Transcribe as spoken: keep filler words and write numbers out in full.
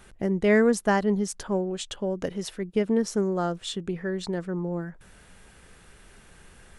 And there was that in his tone which told that his forgiveness and love should be hers nevermore.